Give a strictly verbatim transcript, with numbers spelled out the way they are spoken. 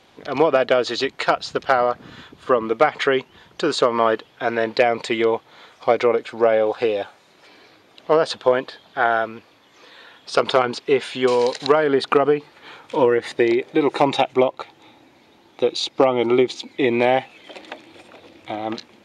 and what that does is it cuts the power from the battery to the solenoid and then down to your hydraulics rail here. Well, that's a point. Um, sometimes if your rail is grubby, or if the little contact block that's sprung and lives in there um,